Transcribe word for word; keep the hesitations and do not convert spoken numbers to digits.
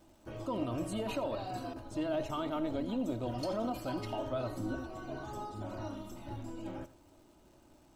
更能接受哎。接下来尝一尝这个鹰嘴豆磨成的粉炒出来的糊。